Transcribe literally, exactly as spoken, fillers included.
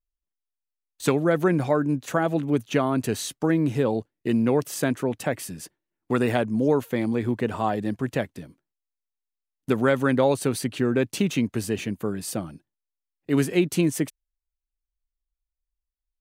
So Reverend Hardin traveled with John to Spring Hill in north-central Texas, where they had more family who could hide and protect him. The Reverend also secured a teaching position for his son. It was eighteen sixty.